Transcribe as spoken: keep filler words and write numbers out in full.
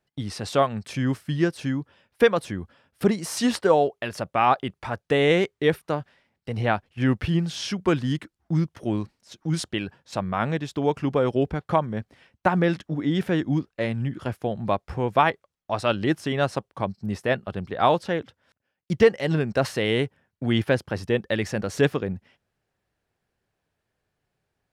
i sæsonen tyve fireogtyve femogtyve. Fordi sidste år, altså bare et par dage efter den her European Super League udbrud-udspil, som mange af de store klubber i Europa kom med, der meldte UEFA ud, at en ny reform var på vej, og så lidt senere så kom den i stand, og den blev aftalt. I den anledning, der sagde UEFA's præsident Alexander Ceferin,